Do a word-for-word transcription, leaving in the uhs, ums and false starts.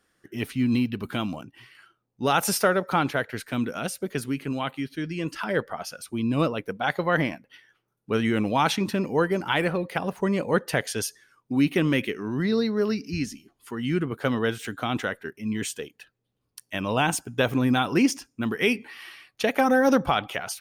if you need to become one. Lots of startup contractors come to us because we can walk you through the entire process. We know it like the back of our hand. Whether you're in Washington, Oregon, Idaho, California, or Texas, we can make it really, really easy for you to become a registered contractor in your state. And last but definitely not least, number eight, check out our other podcast.